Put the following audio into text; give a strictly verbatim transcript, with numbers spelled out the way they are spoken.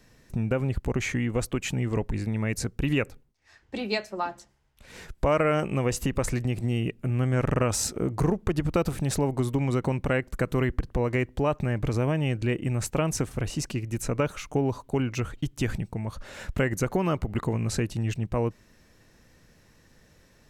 С недавних пор еще и Восточной Европой занимается. Привет! Привет, Влад! Пара новостей последних дней. Номер раз. Группа депутатов внесла в Госдуму законопроект, который предполагает платное образование для иностранцев в российских детсадах, школах, колледжах и техникумах. Проект закона опубликован на сайте Нижней Палаты